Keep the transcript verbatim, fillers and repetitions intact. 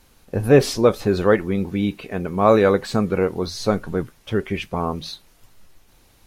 This left his right wing weak and Mali Alexander was sunk by Turkish bombs.